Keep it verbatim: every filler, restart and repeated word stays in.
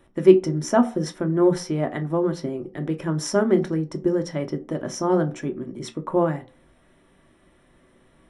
The victim suffers from nausea and vomiting and becomes so mentally debilitated that asylum treatment is required.